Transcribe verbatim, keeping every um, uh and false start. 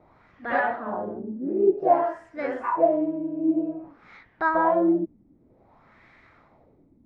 but hungry just the same. Bye.